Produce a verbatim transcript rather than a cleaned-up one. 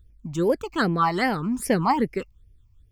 ஜோதிகா மாலை அம்சமா இருக்கு.